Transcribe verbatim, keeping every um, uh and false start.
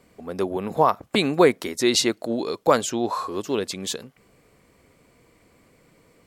我们的文化并未给这些孤儿灌输合作的精神。